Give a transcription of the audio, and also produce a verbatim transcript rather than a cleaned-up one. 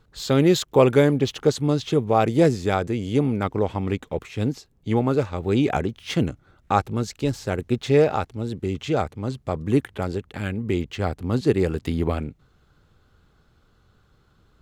سٲنِس کۄلگٲمۍ ڈسٹرکٹس منٛز چھِ واریاہ زیادٕ یِم نقل و حملٕکۍ اوپشنز یِمو منٛز ہوٲیی اڈٕ چھِنہٕ اتھ منٛز کینٛہہ سڑکہٕ چھےٚ اتھ منٛز بیٚیہِ چھِ اتھ منٛز پبلک ٹرانزٹ اینڈ بیٚیہِ چھِ اتھ منٛز ریلہٕ تہِ یِوان